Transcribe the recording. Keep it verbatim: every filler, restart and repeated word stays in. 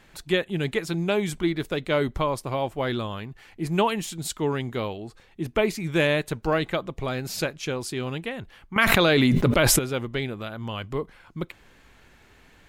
get you know gets a nosebleed if they go past the halfway line, is not interested in scoring goals, is basically there to break up the play and set Chelsea on again. Makelele, the best there's ever been at that in my book. Mac-